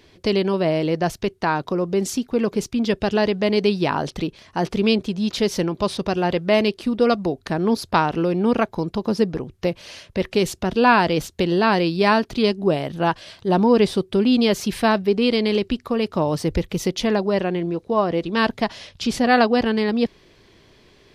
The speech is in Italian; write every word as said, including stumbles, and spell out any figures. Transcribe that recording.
telenovele, da spettacolo, bensì quello che spinge a parlare bene degli altri, altrimenti dice se non posso parlare bene chiudo la bocca, non sparlo e non racconto cose brutte, perché sparlare e spellare gli altri è guerra. L'amore, sottolinea, si fa vedere nelle piccole cose, perché se c'è la guerra nel mio cuore, rimarca, ci sarà la guerra nella mia